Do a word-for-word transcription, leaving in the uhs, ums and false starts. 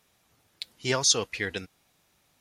He also appeared in